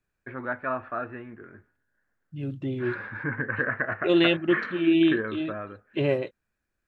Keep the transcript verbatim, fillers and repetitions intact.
Jogar aquela fase ainda, né? Meu Deus. Eu lembro que eu, Criançada. é,